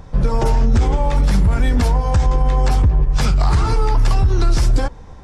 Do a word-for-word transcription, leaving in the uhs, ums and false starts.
Don't know you anymore.